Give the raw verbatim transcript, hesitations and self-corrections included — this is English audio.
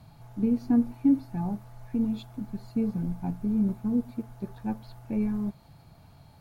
Besant himself finished the season by being voted the club's player of